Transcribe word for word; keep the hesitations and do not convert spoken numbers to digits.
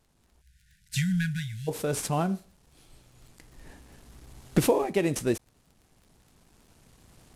Do you remember your first time? Before I get into this,